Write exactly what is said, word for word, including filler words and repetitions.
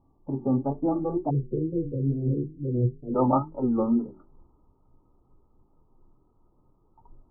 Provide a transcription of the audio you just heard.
Presentación del cartel del W W D C Lomas en Londres.